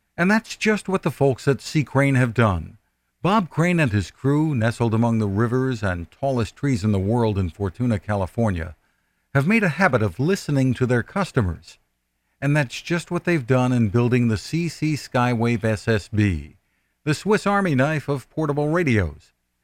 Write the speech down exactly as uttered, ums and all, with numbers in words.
And that's just what the folks at Sea Crane have done. Bob Crane and his crew, nestled among the rivers and tallest trees in the world in Fortuna, California, have made a habit of listening to their customers. And that's just what they've done in building the C C Skywave S S B, the Swiss Army knife of portable radios.